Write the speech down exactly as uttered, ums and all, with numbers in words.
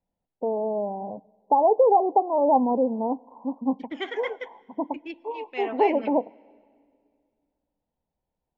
Eh, Sabes que igualito me voy a morir, ¿no? Sí, pero bueno,